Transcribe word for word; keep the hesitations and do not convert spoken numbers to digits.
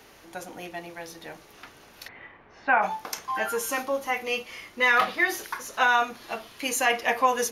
it doesn't leave any residue. So that's a simple technique. Now here's um, a piece, I, I call this